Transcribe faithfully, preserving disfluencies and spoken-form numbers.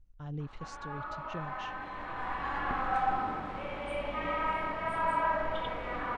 I leave history to judge.